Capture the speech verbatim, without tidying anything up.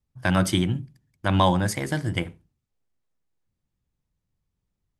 Và nó chín là màu nó sẽ rất là đẹp.